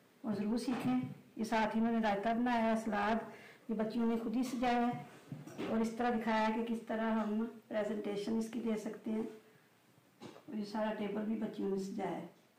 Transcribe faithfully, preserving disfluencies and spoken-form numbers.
और ज़रूर सीखें। ये साथ ही मैंने रायता बनाया है, सलाद ये बच्चियों ने खुद ही सजाया है और इस तरह दिखाया है कि किस तरह हम प्रेजेंटेशन इसकी दे सकते हैं। और ये सारा टेबल भी बच्चियों ने सजाया है।